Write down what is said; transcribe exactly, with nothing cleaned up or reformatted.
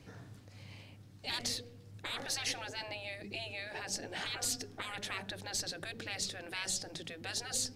Yet, our position within the E U has enhanced our attractiveness as a good place to invest and to do business.